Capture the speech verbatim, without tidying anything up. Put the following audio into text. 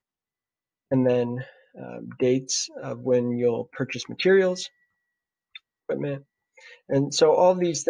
and then um, dates of when you'll purchase materials, equipment. And so all these